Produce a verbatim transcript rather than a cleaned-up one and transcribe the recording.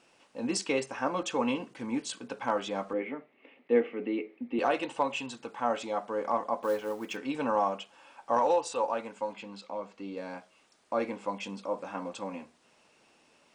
In this case, the Hamiltonian commutes with the parity operator. Therefore, the, the eigenfunctions of the parity opera operator, which are even or odd, are also eigenfunctions of the uh, eigenfunctions of the Hamiltonian.